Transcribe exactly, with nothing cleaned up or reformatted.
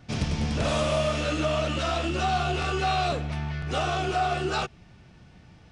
La la la la la la la la la.